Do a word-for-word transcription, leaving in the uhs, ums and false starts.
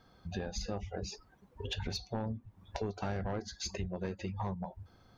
Their surface, which responds to thyroid-stimulating hormone.